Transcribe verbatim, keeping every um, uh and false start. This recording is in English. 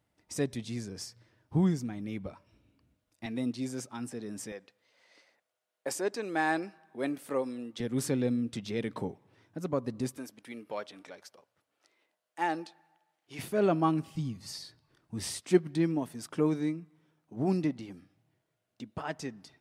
He said to Jesus, "Who is my neighbor?" And then Jesus answered and said, "A certain man went from Jerusalem to Jericho." That's about the distance between Potch and Klerksdorp. "And he fell among thieves, who stripped him of his clothing, wounded him, departed,